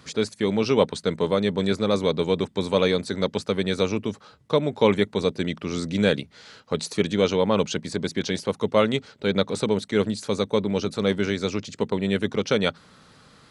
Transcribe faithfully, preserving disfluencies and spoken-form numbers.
W śledztwie umorzyła postępowanie, bo nie znalazła dowodów pozwalających na postawienie zarzutów komukolwiek poza tymi, którzy zginęli. Choć stwierdziła, że łamano przepisy bezpieczeństwa w kopalni, to jednak osobom z kierownictwa zakładu może co najwyżej zarzucić popełnienie wykroczenia.